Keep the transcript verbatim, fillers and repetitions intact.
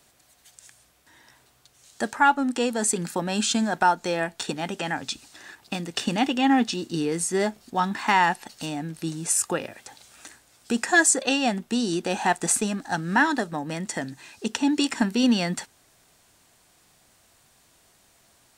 The problem gave us information about their kinetic energy, and the kinetic energy is one half mv squared. Because A and B, they have the same amount of momentum, it can be convenient